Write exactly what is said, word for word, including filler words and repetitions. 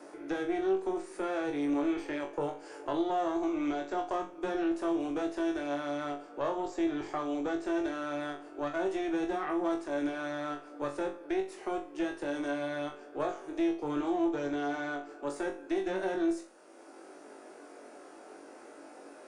بالكفار ملحق. اللهم تقبل توبتنا واغسل حوبتنا وأجب دعوتنا وثبت حجتنا واهد قلوبنا وسدد ألسنتنا